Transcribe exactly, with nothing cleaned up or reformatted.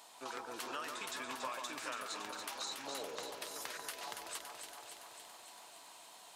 ninety-two by two thousand, small.